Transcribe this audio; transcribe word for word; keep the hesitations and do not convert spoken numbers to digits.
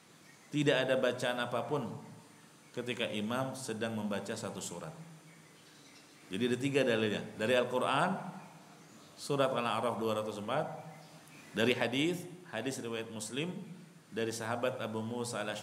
Tidak ada bacaan apapun ketika imam sedang membaca satu surat. Jadi ada tiga dalilnya. Dari Al-Quran, surat Al-A'raf dua ratus empat. Dari hadis, hadis riwayat Muslim, dari sahabat Abu Musa al-Asy'ari